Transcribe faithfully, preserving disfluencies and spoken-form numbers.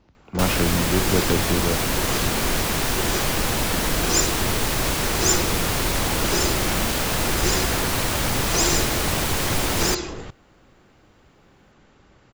маша и медведь пятая серия.